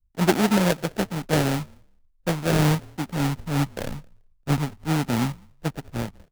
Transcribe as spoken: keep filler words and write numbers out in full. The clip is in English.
On the evening of the second day, the rain became closer, and his breathing difficult.